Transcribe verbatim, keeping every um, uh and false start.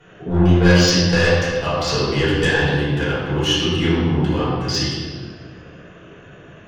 Universität absolvierte ein Literaturstudium und wandte sich